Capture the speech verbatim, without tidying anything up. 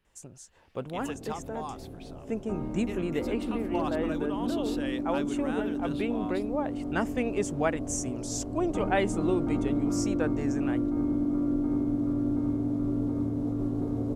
But once they start thinking deeply, it, they actually loss, realize that no, say, our children are being loss. brainwashed. Nothing is what it seems. Squint your eyes a little bit and you'll see that there's an